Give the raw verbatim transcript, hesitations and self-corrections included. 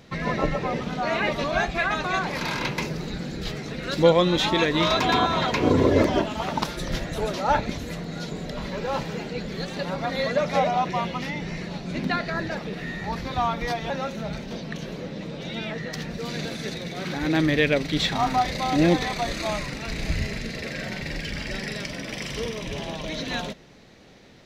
बहुत मुश्किल है जी। ना मेरे रब की शान ऊँट।